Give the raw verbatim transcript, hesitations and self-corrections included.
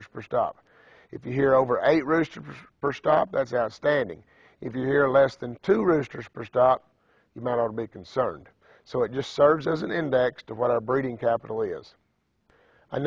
per stop. If you hear over eight roosters per stop, that's outstanding. If you hear less than two roosters per stop, you might ought to be concerned. So it just serves as an index to what our breeding capital is.